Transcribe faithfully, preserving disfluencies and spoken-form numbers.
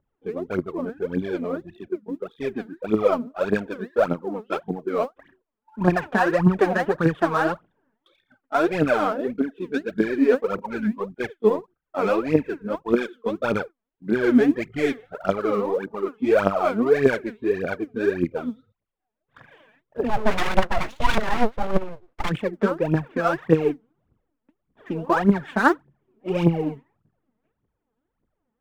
Te contacto con este menú de noventa y siete punto siete. Te saluda Adrián Terresano. ¿Cómo estás? ¿Cómo te va? Buenas tardes, muchas gracias por el llamado. Adriana, en principio te pediría para poner en contexto a la audiencia si nos podés contar brevemente qué es agroecología nueva, a qué se, a qué se dedican. La agroecología es un proyecto que nació hace cinco años ya. Eh,